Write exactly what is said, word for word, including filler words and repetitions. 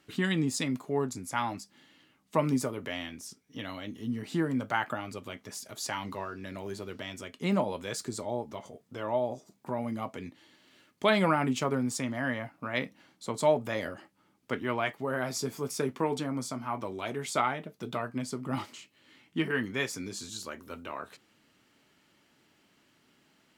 hearing these same chords and sounds from these other bands, you know, and, and you're hearing the backgrounds of like this, of Soundgarden and all these other bands, like in all of this, cause all the whole, they're all growing up and playing around each other in the same area. Right. So it's all there, but you're like, whereas if let's say Pearl Jam was somehow the lighter side of the darkness of grunge, you're hearing this and this is just like the dark.